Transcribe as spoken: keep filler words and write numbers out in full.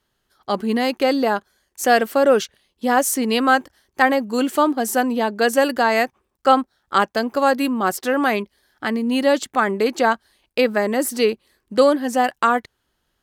अभिनय केल्ल्या सरफरोश ह्या सिनेमांत ताणें गुल्फम हसन ह्या गझल गायक कम आतंकवादी मास्टरमाइंड आनी नीरज पांडेच्या ए वेनसडे दोन हजार आठ